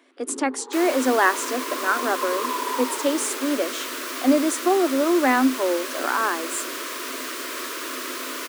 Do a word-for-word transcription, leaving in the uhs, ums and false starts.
Its texture is elastic but not rubbery, its taste sweetish, and it is full of little round holes or eyes.